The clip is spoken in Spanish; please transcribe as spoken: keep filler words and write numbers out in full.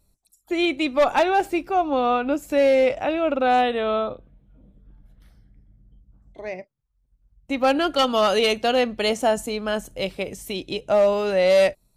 Sí, tipo, algo así como, no sé, algo raro. Re. Tipo, no como director de empresa así más eje- C E O de